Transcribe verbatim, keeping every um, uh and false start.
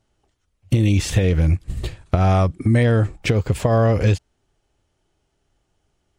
in East Haven. Uh, Mayor Joe Cafaro is